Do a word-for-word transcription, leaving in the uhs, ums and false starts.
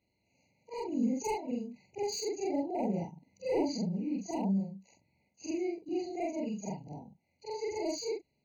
那你的降临跟世界的末了又有什么预兆呢？其实耶稣在这里讲的，就是这个世